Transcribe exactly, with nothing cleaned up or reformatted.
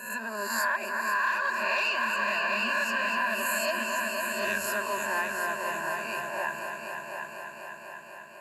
Circle back.